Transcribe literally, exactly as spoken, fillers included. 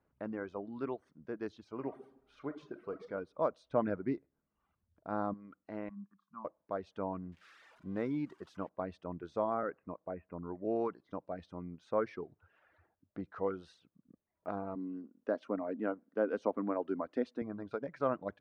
and there is a little, there's just a little switch that flicks, goes, oh, it's time to have a beer. Um, and it's not based on need, it's not based on desire, it's not based on reward, it's not based on social, because um, that's when I, you know, that, that's often when I'll do my testing and things like that, because I don't like to